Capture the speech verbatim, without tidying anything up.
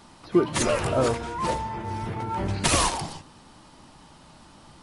Switch. Oh.